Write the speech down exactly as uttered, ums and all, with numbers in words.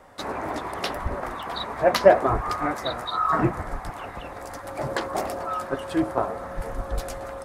That's that, Mark. That's that. That's too far.